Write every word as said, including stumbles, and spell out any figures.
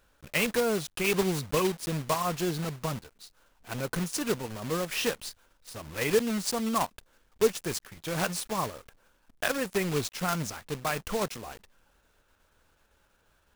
Anchors, cables, boats, and barges in abundance, and a considerable number of ships, some laden and some not, which this creature had swallowed. Everything was transacted by torchlight,